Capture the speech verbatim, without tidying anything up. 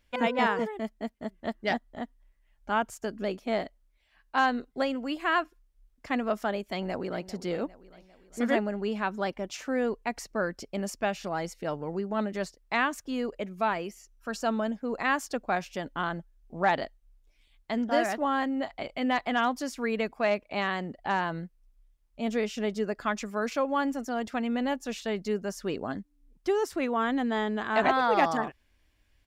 yeah, yeah. yeah. That's the big hit. Um, Lane, we have kind of a funny thing that we like to do. Sometimes mm-hmm. when we have like a true expert in a specialized field where we want to just ask you advice for someone who asked a question on Reddit. And this right. one, and and I'll just read it quick. And um, Andrea, should I do the controversial one since it's only twenty minutes, or should I do the sweet one? Do the sweet one, and then uh, okay. I think we got time.